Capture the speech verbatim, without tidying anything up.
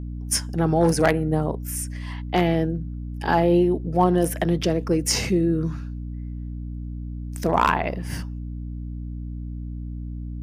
and I'm always writing notes, and I want us energetically to thrive.